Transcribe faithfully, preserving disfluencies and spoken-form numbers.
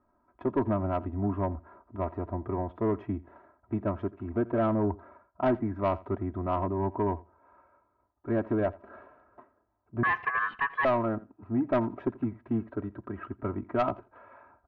Čo to znamená byť mužom v dvadsiatom prvom storočí? Vítam všetkých veteránov, aj tých z vás, ktorí idú náhodou okolo. Priatelia, vítam všetkých tých, ktorí tu prišli prvýkrát.